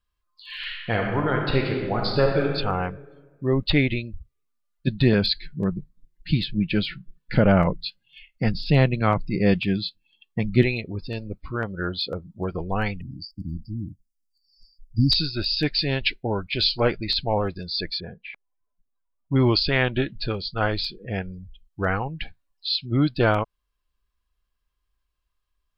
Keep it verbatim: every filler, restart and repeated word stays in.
And we're going to take it one step at a time, rotating the disc, or the piece we just cut out, and sanding off the edges and getting it within the perimeters of where the line is. This is a six inch or just slightly smaller than six inch. We will sand it until it's nice and round, smoothed out.